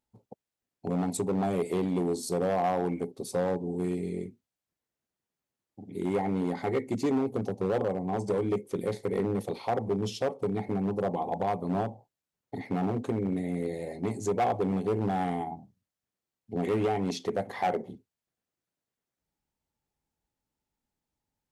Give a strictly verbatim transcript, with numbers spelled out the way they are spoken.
ومنسوب المياه يقل والزراعة والاقتصاد و يعني حاجات كتير ممكن تتضرر. انا قصدي اقول لك في الاخر ان في الحرب مش شرط ان احنا نضرب على بعض نار، احنا ممكن آه، نأذي بعض من غير ما من غير يعني اشتباك حربي.